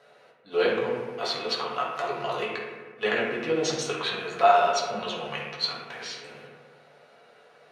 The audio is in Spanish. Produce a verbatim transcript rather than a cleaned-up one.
Luego, a solas con Abd al-Malik, le repitió las instrucciones dadas unos momentos antes.